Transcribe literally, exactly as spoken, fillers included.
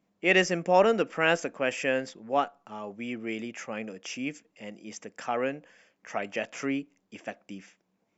It is important to press the questions: what are we really trying to achieve, and is the current trajectory effective?